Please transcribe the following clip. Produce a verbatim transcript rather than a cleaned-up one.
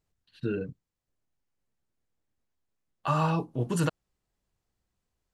是啊，我不知道。